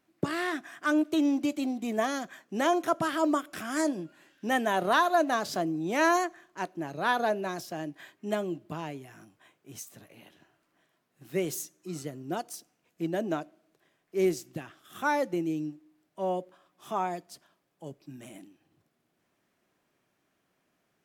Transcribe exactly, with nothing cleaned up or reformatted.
pa ang tindi-tindi na ng kapahamakan na nararanasan niya at nararanasan ng bayang Israel. This is a nut, in a nut, is the hardening of hearts of men.